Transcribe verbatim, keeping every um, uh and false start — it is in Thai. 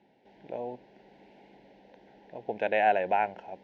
แล้วแล้วผมจะได้อะไรบ้างครับ